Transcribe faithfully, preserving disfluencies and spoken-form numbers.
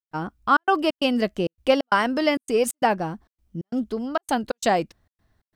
ಆರೋಗ್ಯ ಕೇಂದ್ರಕ್ಕೆ ಕೆಲ್ವು ಆಂಬ್ಯುಲೆನ್ಸ್ ಸೇರ್ಸಿದಾಗ ನಂಗ್ ತುಂಬಾ ಸಂತೋಷ ಆಯ್ತು.